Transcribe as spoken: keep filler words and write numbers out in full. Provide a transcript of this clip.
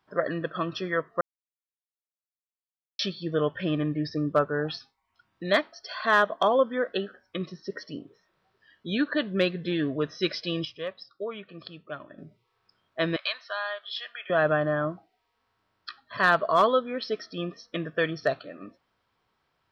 threatened to puncture your friend. Cheeky little pain-inducing buggers. Next, have all of your eighths into sixteenths. You could make do with sixteen strips, or you can keep going. And the inside should be dry by now. Have all of your sixteenths into thirty seconds.